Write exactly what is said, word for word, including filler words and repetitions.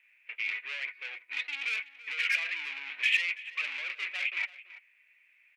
He's growing. So we see the, you know, starting to lose the shape and most infections.